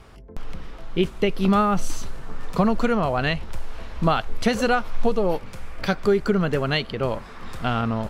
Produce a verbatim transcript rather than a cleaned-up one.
行ってきます。この車はね、まあテスラほどかっこいい車ではないけど、あの